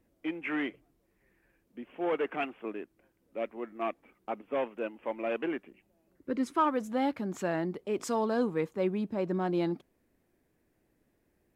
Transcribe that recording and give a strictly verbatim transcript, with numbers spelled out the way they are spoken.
injury before they cancelled it that would not absolve them from liability. But as far as they're concerned, it's all over if they repay the money and